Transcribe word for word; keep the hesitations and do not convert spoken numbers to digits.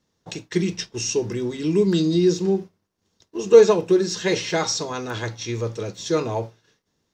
crítico sobre o iluminismo, os dois autores rechaçam a narrativa tradicional